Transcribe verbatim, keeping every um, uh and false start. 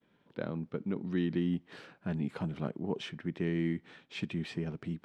down, but not really. And you're kind of like, what should we do? Should you see other people?